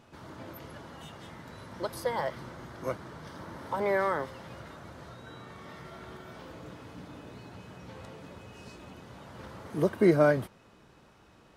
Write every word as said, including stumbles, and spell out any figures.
What's that? What? On your arm. Look behind.